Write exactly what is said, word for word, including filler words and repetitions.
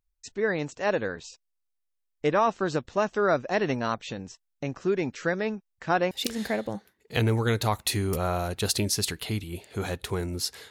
experienced editors. It offers a plethora of editing options, including trimming, cutting. She's incredible. And then we're going to talk to uh, Justine's sister, Katie, who had twins,